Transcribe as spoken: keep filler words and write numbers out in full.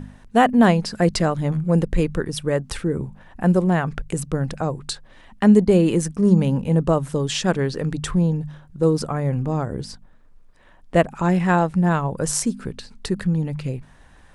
That night, I tell him, when the paper is read through, and the lamp is burnt out, and the day is gleaming in above those shutters and between those iron bars, that I have now a secret to communicate.